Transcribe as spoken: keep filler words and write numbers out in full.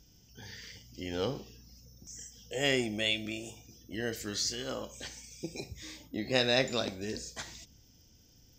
You know? Hey, maybe you're for sale. You can't act like this.